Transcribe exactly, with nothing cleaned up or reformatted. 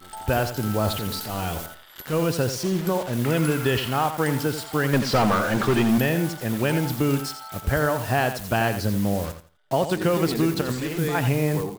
best in Western style. Tecovas has seasonal and limited edition offerings this spring and summer, including men's and women's boots, apparel, hats, bags, and more. All Tecovas boots are made by hand